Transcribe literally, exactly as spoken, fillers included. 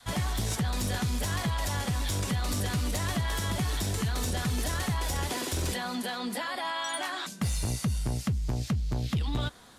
Down, down, da da da.